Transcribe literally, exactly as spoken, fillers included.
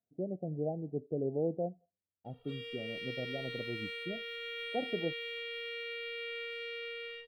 Attenzione San Giovanni col televoto, attenzione, ne parliamo tra pochissimo. Quarto posto